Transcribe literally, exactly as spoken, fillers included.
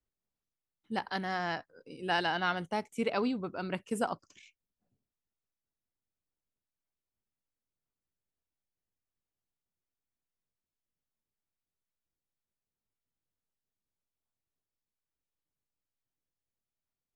لا انا لا لا انا عملتها كتير قوي وببقى مركزة اكتر.